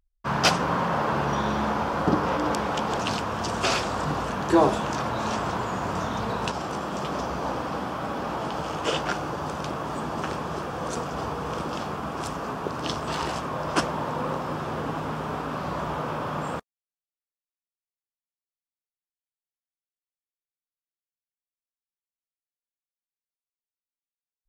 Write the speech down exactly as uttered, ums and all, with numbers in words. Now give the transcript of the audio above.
God.